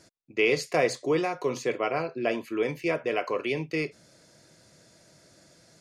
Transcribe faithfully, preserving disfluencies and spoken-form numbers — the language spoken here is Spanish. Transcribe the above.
De esta escuela conservará la influencia de la corriente